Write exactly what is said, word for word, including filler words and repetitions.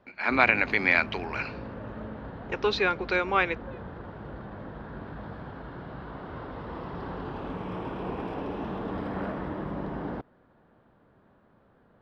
hämärän ja pimeän tullen. Ja tosiaan, kuten jo mainittu,